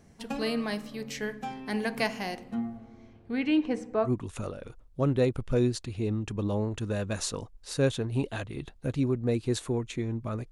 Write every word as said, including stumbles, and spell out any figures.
To plan my future and look ahead. Reading his book, Brutal Fellow one day proposed to him to belong to their vessel, certain, he added, that he would make his fortune by the